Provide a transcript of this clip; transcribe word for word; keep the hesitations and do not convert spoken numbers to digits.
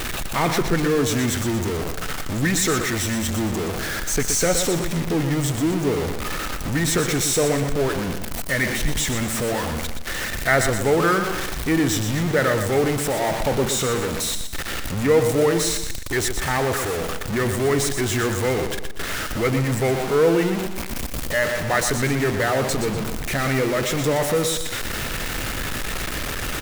Entrepreneurs use Google. Researchers use Google. Successful people use Google. Research is so important, and it keeps you informed. As a voter, it is you that are voting for our public servants. Your voice is powerful. Your voice is your vote. Whether you vote early at, by submitting your ballot to the county elections office,